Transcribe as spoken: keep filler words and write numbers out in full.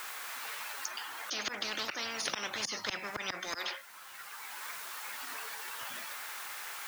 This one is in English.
Do you ever doodle things on a piece of paper when you're bored?